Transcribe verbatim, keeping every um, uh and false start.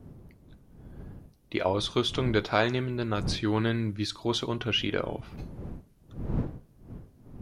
Die Ausrüstung der teilnehmenden Nationen wies große Unterschiede auf.